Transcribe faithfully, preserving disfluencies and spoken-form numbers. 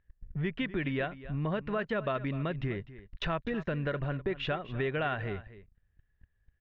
Wikipedia महत्त्वाच्या बाबींमध्ये छापील संदर्भांपेक्षा वेगळा आहे.